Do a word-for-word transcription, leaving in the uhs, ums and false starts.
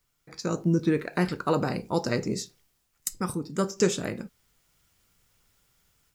Terwijl het natuurlijk eigenlijk allebei altijd is. Maar goed, dat terzijde.